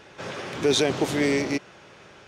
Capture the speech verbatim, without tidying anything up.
desenhos que eu vi